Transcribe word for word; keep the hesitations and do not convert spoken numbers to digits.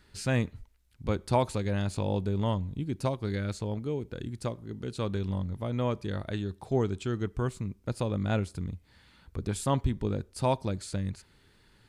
saint, but talks like an asshole all day long. You could talk like an asshole. I'm good with that. You could talk like a bitch all day long. If I know at your, at your core that you're a good person, that's all that matters to me. But there's some people that talk like saints